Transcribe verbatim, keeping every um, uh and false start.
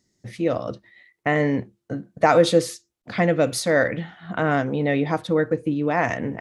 field. And that was just kind of absurd. Um, you know, you have to work with the U N